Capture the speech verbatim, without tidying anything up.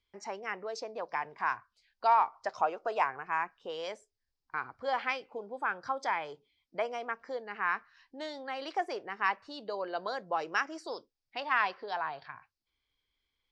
ใช้งานด้วยเช่นเดียวกันค่ะก็จะขอยกตัวอย่างนะคะเคสเพื่อให้คุณผู้ฟังเข้าใจได้ง่ายมากขึ้นนะคะหนึ่งในลิขสิทธิ์นะคะที่โดนละเมิดบ่อยมากที่สุดให้ทายคืออะไรค่ะ